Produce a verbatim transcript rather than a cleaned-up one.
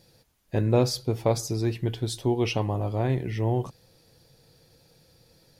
Enders befasste sich mit historischer Malerei, Genre